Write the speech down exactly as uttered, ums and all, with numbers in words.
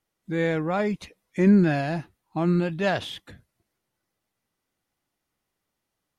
They're right in there on the desk.